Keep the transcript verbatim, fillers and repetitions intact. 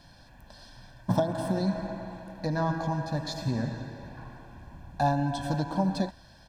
Thankfully, in our context here, and for the context